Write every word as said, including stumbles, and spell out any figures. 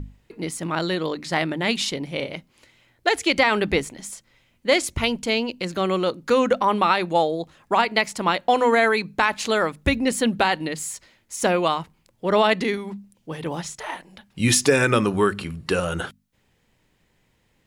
In my little examination here. Let's get down to business. This painting is going to look good on my wall, right next to my honorary Bachelor of Bigness and Badness. So, uh, what do I do? Where do I stand? You stand on the work you've done.